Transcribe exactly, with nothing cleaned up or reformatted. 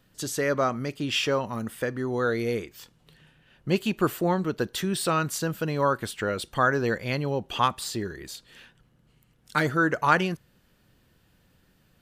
to say about Mickey's show on February eighth. Mickey performed with the Tucson Symphony Orchestra as part of their annual pop series. I heard audience